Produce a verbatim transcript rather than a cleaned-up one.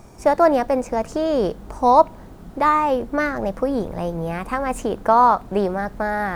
เชื้อตัวนี้เป็นเชื้อที่พบได้มากในผู้หญิงอะไรอย่างเงี้ยถ้ามาฉีดก็ดีมาก